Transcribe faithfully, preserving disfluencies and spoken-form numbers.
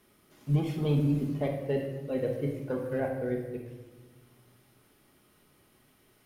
This may be detected by the physical characteristics.